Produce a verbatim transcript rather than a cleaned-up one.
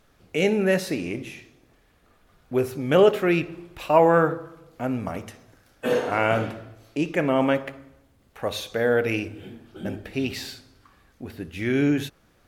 In this age, with military power and might, and economic prosperity and peace with the Jews